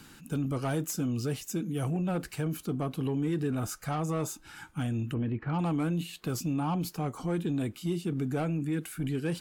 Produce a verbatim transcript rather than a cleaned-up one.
Denn bereits im sechzehnten Jahrhundert kämpfte Bartolomé de las Casas, ein Dominikanermönch, dessen Namenstag heute in der Kirche begangen wird, für die Rechte